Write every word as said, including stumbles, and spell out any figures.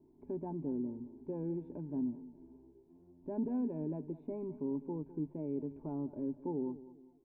to Dandolo, Doge of Venice. Dandolo led the shameful Fourth Crusade of twelve oh four,